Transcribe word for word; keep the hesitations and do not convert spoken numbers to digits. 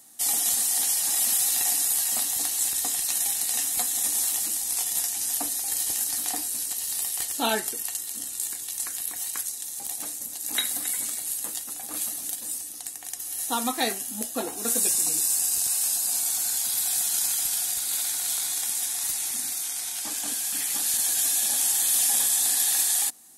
Salt. సామకాయ ముక్కలు ఉడకబెట్టినవి.